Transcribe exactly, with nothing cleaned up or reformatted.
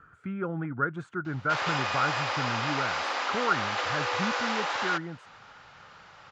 fee-only registered investment advisors in the U S, Corient has deeply experienced